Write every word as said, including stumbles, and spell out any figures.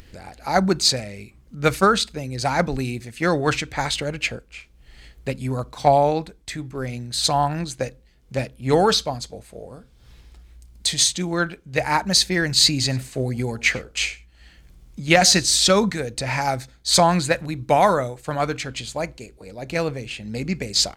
that. I would say the first thing is I believe if you're a worship pastor at a church, that you are called to bring songs that that you're responsible for to steward the atmosphere and season for your church. Yes, it's so good to have songs that we borrow from other churches like Gateway, like Elevation, maybe Bayside,